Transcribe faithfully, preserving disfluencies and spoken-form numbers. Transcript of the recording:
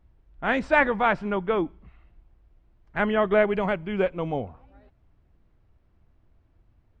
I ain't sacrificing no goat. How many of y'all glad we don't have to do that no more?